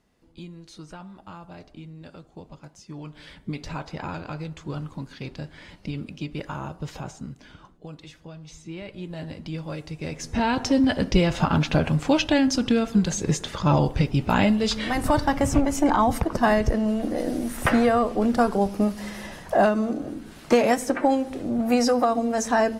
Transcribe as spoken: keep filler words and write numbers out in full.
in Zusammenarbeit, in Kooperation mit H T A-Agenturen konkrete dem G B A befassen. Und ich freue mich sehr, Ihnen die heutige Expertin der Veranstaltung vorstellen zu dürfen. Das ist Frau Peggy Beinlich. Mein Vortrag ist so ein bisschen aufgeteilt in, in vier Untergruppen. Ähm, der erste Punkt, wieso, warum, weshalb